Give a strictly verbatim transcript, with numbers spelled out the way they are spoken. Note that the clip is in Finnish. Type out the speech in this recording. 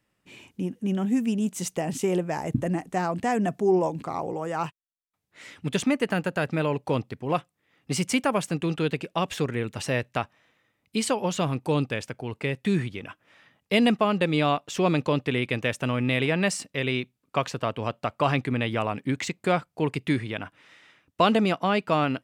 niin, niin on hyvin itsestään selvää, että tämä on täynnä pullonkauloja. Mutta jos mietitään tätä, että meillä on ollut konttipula, niin sit sitä vasten tuntuu jotenkin absurdilta se, että iso osahan konteista kulkee tyhjinä. Ennen pandemiaa Suomen konttiliikenteestä noin neljännes, eli kaksisataatuhatta kahdenkymmenen jalan yksikköä, kulki tyhjänä. Pandemia-aikaan